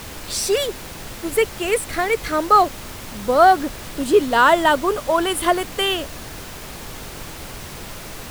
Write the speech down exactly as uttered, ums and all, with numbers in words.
She, तुझे case खाणे थांबव. बघ, तुझी लाळ लागून ओले झालेत ते.